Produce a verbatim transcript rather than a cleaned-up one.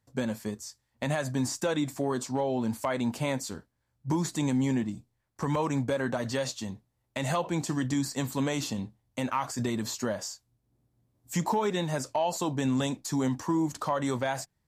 benefits and has been studied for its role in fighting cancer, boosting immunity, promoting better digestion, and helping to reduce inflammation and oxidative stress. Fucoidan has also been linked to improved cardiovascular.